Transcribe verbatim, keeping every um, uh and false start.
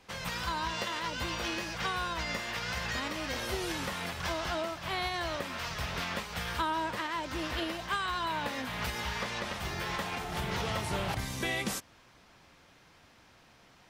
R I V E R. I need a C O O L. R I D E R. She was a big